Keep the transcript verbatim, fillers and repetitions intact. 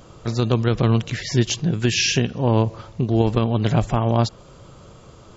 Bardzo dobre warunki fizyczne, wyższy o głowę od Rafała.